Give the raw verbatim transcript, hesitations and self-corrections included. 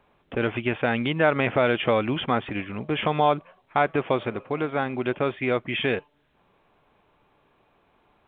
ترافیک سنگین در محور چالوس مسیر جنوب به شمال، حد فاصله پل زنگوله تا سیاه‌پیشه.